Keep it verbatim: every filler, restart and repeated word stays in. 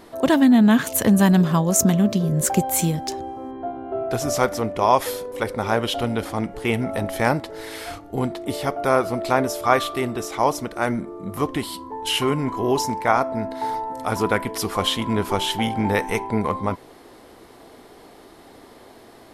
Oder wenn er nachts in seinem Haus Melodien skizziert. Das ist halt so ein Dorf, vielleicht eine halbe Stunde von Bremen entfernt. Und ich habe da so ein kleines freistehendes Haus mit einem wirklich schönen großen Garten. Also da gibt es so verschiedene verschwiegene Ecken und man